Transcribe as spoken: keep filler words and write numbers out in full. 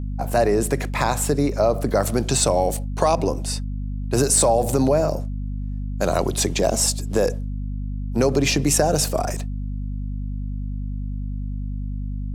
That is, the capacity of the government to solve problems. Does it solve them well? And I would suggest that nobody should be satisfied.